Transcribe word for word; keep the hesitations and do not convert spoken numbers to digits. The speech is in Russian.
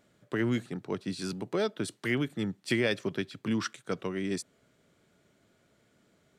привыкнем платить СБП, то есть привыкнем терять вот эти плюшки, которые есть